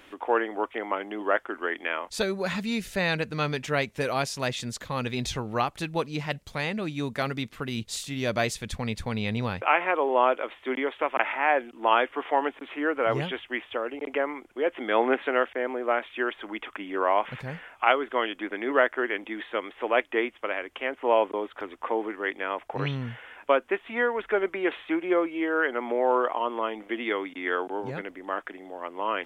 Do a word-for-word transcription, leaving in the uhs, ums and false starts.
recording, working on my new record right now. So have you found at the moment, Drake, that isolation's kind of interrupted what you had planned, or you're going to be pretty studio-based for twenty twenty anyway? I had a lot of studio stuff. I had live performances here that I was yeah. just restarting again. We had some illness in our family last year, so we took a year off. Okay. I was going to do the new record and do some select dates, but I had to cancel all of those because of COVID right now, of course. Mm. But this year was going to be a studio year and a more online video year where we're yep. going to be marketing more online.